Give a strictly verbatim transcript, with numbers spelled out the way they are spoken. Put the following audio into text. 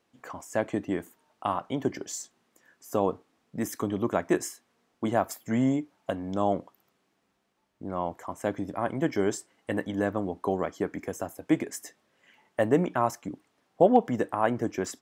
consecutive uh, integers. So this is going to look like this. We have three unknown, you know, consecutive uh, integers, and the eleven will go right here because that's the biggest. And let me ask you, what will be the R integers